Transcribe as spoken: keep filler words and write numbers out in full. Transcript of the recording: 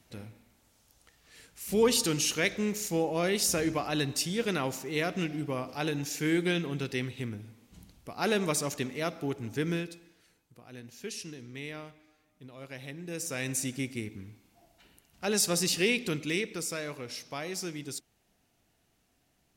Furcht und Schrecken vor euch sei über allen Tieren auf Erden und über allen Vögeln unter dem Himmel, über allem, was auf dem Erdboden wimmelt, über allen Fischen im Meer, in eure Hände seien sie gegeben. Alles, was sich regt und lebt, das sei eure Speise, wie das